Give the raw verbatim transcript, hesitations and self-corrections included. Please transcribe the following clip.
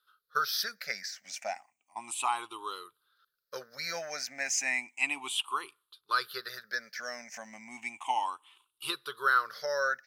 Her suitcase was found on the side of the road. A wheel was missing, and it was scraped, like it had been thrown from a moving car, hit the ground hard,